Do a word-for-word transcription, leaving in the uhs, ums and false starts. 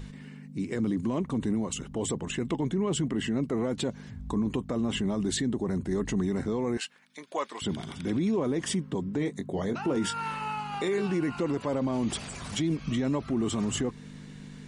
Y Emily Blunt continúa, su esposa, por cierto, continúa su impresionante racha con un total nacional de ciento cuarenta y ocho millones de dólares en cuatro semanas. Debido al éxito de A Quiet Place, el director de Paramount, Jim Giannopoulos, anunció